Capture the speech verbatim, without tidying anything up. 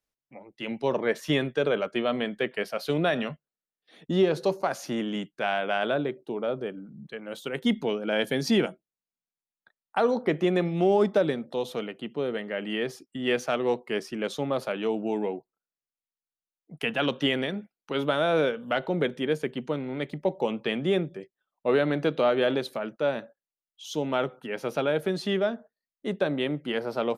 un tiempo reciente relativamente, que es hace un año, y esto facilitará la lectura del, de nuestro equipo, de la defensiva. Algo que tiene muy talentoso el equipo de bengalíes, y es algo que si le sumas a Joe Burrow, que ya lo tienen, pues van a, va a convertir este equipo en un equipo contendiente. Obviamente todavía les falta sumar piezas a la defensiva y también piezas a la